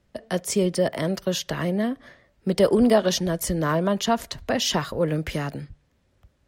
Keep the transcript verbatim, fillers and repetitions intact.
erzielte Endre Steiner mit der ungarischen Nationalmannschaft bei Schacholympiaden.